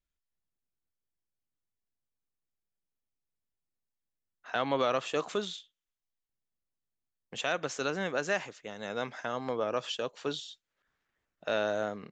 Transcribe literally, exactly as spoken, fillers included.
حيوان ما بيعرفش يقفز؟ مش عارف، بس لازم يبقى زاحف يعني، ادام حيوان ما بيعرفش يقفز.